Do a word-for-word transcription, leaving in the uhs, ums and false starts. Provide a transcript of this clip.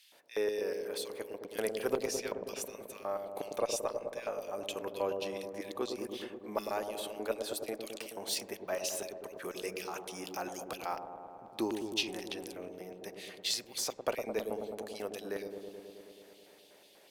E so che è un'opinione credo che sia abbastanza contrastante a- al giorno d'oggi dire così, ma io sono un grande sostenitore che non si debba essere proprio legati all'opera d'origine generalmente, ci si possa prendere un pochino delle